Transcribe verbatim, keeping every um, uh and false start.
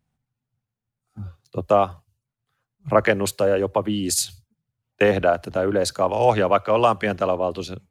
tota, rakennusta ja jopa viisi tehdä, että tämä yleiskaava ohjaa, vaikka ollaan pientalovaltuutetun